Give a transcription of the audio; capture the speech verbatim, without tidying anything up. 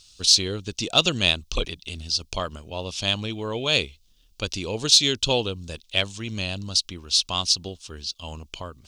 overseer that the other man put it in his apartment while the family were away. But the overseer told him that every man must be responsible for his own apartment.